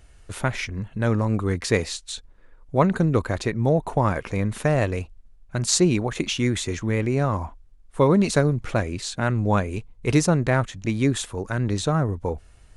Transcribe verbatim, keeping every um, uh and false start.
fashion no longer exists, one can look at it more quietly and fairly, and see what its uses really are, for in its own place and way it is undoubtedly useful and desirable.